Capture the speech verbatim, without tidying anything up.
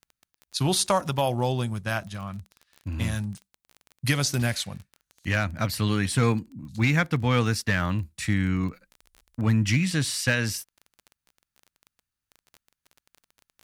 So we'll start the ball rolling with that, John, mm-hmm. and give us the next one. Yeah, absolutely. So we have to boil this down to when Jesus says